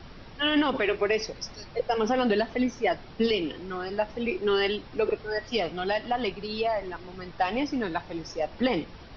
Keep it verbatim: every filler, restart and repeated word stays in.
No, no, no, pero por eso, estamos hablando de la felicidad plena, no de la feli- no de lo que tú decías, no la, la alegría, la momentánea, sino la felicidad plena.